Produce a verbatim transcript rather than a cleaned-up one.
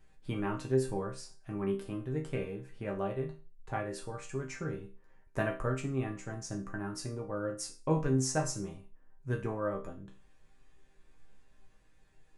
He mounted his horse, and when he came to the cave, he alighted, tied his horse to a tree, then approaching the entrance and pronouncing the words, "Open, Sesame!" the door opened.